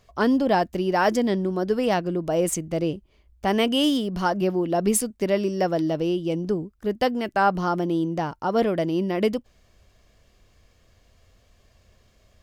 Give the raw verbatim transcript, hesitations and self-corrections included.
ಅಂದು ರಾತ್ರಿ ರಾಜನನ್ನು ಮದುವೆಯಾಗಲು ಬಯಸಿದ್ದರೆ ತನಗೇ ಈ ಭಾಗ್ಯವು ಲಭಿಸುತ್ತಿರಲಿಲ್ಲವಲ್ಲವೇ ಎಂದು ಕೃತಜ್ಞತಾಭಾವನೆಯಿಂದ ಅವರೊಡನೆ ನಡೆದು